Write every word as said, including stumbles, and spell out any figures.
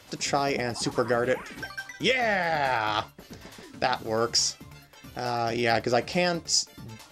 to try and super guard it. Yeah! That works. Uh, yeah, because I can't